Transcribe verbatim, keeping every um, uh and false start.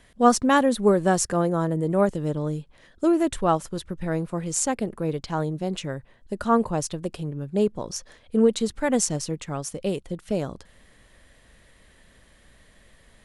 Whilst matters were thus going on in the north of Italy, Louis the Twelfth was preparing for his second great Italian venture, the conquest of the Kingdom of Naples, in which his predecessor Charles the Eighth had failed.